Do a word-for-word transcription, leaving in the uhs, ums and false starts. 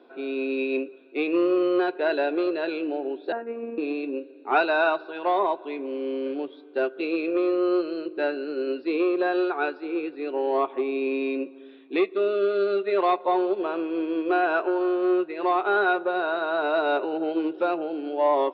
إنك لمن المرسلين على صراط مستقيم تنزيل العزيز الرحيم لتنذر قوما ما أنذر آباؤهم فهم غافلون